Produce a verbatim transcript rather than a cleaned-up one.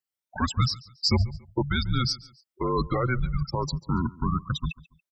Christmas, simple, but business, uh, got in and thoughts for, for the Christmas